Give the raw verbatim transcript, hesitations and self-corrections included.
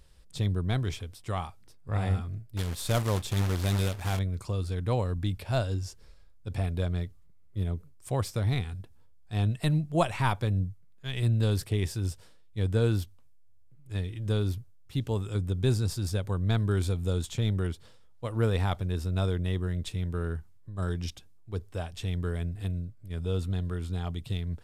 chamber memberships dropped. Right. Um, you know, several chambers ended up having to close their door because the pandemic, you know, forced their hand. And and what happened in those cases, you know, those uh, those people, the businesses that were members of those chambers, what really happened is another neighboring chamber merged with that chamber, and and you know those members now became